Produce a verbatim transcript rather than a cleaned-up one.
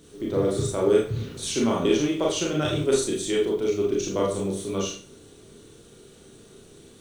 w szpitalach zostały wstrzymane. Jeżeli patrzymy na inwestycje, to też dotyczy bardzo mocno naszych